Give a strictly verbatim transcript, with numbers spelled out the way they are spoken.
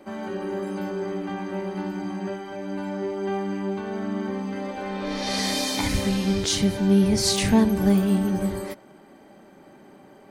Every inch of me is trembling.